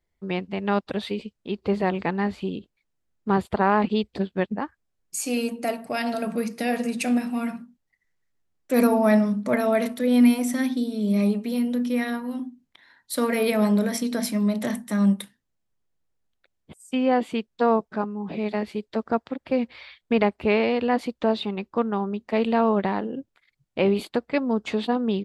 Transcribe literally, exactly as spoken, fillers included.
en otros y, y te salgan así más trabajitos, ¿verdad? Sí, tal cual, no lo pudiste haber dicho mejor. Pero bueno, por ahora estoy en esas y ahí viendo qué hago, sobrellevando la situación mientras tanto. Sí, así toca, mujer, así toca porque mira que la situación económica y laboral, he visto que muchos amigos